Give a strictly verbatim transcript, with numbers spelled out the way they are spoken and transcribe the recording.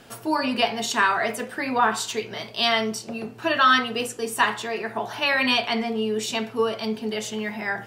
before you get in the shower. It's a pre-wash treatment, and you put it on, you basically saturate your whole hair in it, and then you shampoo it and condition your hair